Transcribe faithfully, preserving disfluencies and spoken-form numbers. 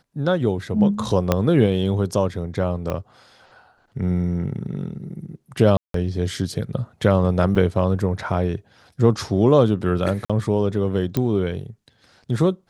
那有什么嗯。可能的原因会造成这样的，嗯，这样的一些事情呢？这样的南北方的这种差异，你说除了就比如咱刚说的这个纬度的原因，你说